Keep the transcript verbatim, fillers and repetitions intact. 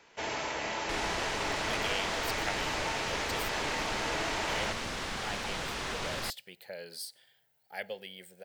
because I believe